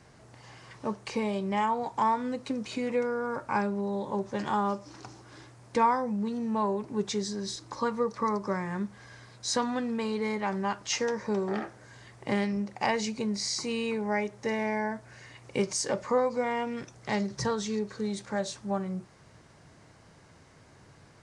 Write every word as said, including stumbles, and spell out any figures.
Okay, now on the computer I will open up Darwiimote, which is this clever program. Someone made it, I'm not sure who, and as you can see right there, it's a program and it tells you please press one and